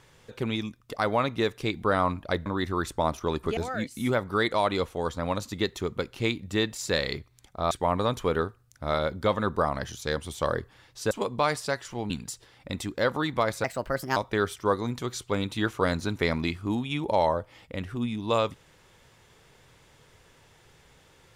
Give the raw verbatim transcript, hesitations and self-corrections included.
Can we, I want to give Kate Brown, I want to read her response really quick. You, you have great audio for us, and I want us to get to it. But Kate did say, uh, responded on Twitter, uh, Governor Brown, I should say, I'm so sorry, says what bisexual means. And to every bisexual person out there struggling to explain to your friends and family who you are and who you love,